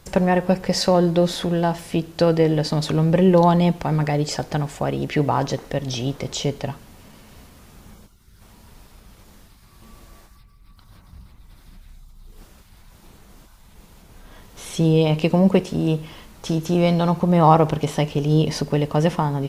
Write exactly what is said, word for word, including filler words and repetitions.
risparmiare qualche soldo sull'affitto del, insomma, sull'ombrellone, poi magari ci saltano fuori più budget per gite, eccetera. Sì, è che comunque ti, ti- ti vendono come oro perché sai che lì su quelle cose fanno una